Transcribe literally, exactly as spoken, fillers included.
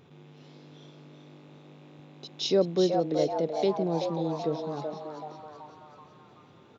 Ты чё, быдло, блядь, ты опять можешь не ебешь нахуй?